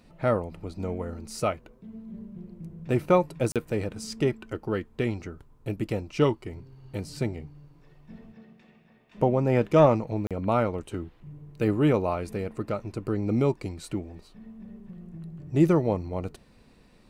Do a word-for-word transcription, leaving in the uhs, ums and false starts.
Harold was nowhere in sight. They felt as if they had escaped a great danger and began joking and singing. But when they had gone only a mile or two, they realized they had forgotten to bring the milking stools. Neither one wanted to